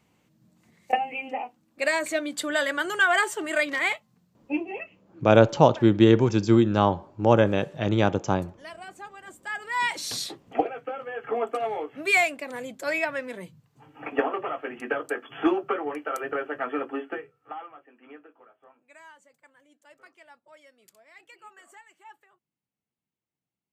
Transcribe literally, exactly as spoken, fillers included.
Tan linda. Gracias, mi chula. Le mando un abrazo, mi reina, ¿eh? Uh-huh. But I thought we'll be able to do it now, more than at any other time. La raza, buenas tardes. Buenas tardes, ¿cómo estamos? Bien, carnalito, dígame, mi rey. Llamando para felicitarte, súper bonita la letra de esa canción, le pusiste alma, sentimiento y corazón. Gracias, carnalito, hay para que la apoye, mijo, ¿eh? Hay que convencer al jefe.